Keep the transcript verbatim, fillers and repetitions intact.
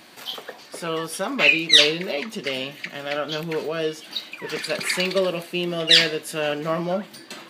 So somebody laid an egg today, and I don't know who it was. If it's that single little female there that's uh, normal,